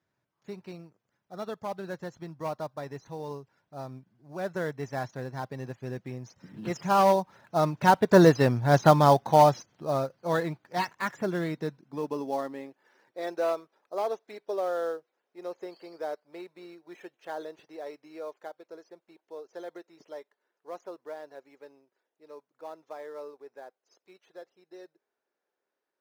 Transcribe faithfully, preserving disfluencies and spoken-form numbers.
thinking, another problem that has been brought up by this whole um, weather disaster that happened in the Philippines is how um, capitalism has somehow caused uh, or in- accelerated global warming. And um, a lot of people are, you know, thinking that maybe we should challenge the idea of capitalism. People, celebrities like Russell Brand have even, you know, gone viral with that speech that he did.